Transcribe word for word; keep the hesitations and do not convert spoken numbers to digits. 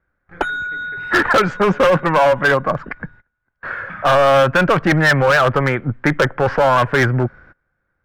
Už som sa otrval pri otázke. Uh, tento vtip nie je môj, ale to mi typek poslal na Facebook.